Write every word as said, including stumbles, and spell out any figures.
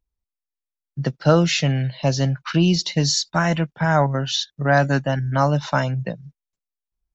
The potion has increased his spider powers rather than nullifying them.